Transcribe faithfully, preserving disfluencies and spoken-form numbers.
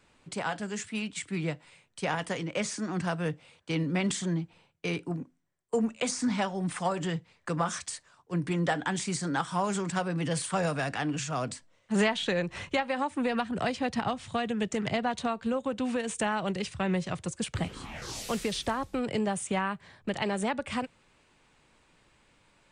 Theater gespielt. Ich spiele ja Theater in Essen und habe den Menschen äh, um, um Essen herum Freude gemacht und bin dann anschließend nach Hause und habe mir das Feuerwerk angeschaut. Sehr schön. Ja, wir hoffen, wir machen euch heute auch Freude mit dem Elba Talk. Lore Duwe ist da und ich freue mich auf das Gespräch. Und wir starten in das Jahr mit einer sehr bekannten